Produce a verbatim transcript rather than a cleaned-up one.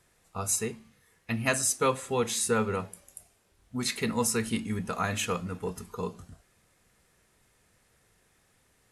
R C, and he has a Spellforge Servitor, which can also hit you with the Iron Shot and the Bolt of Cold.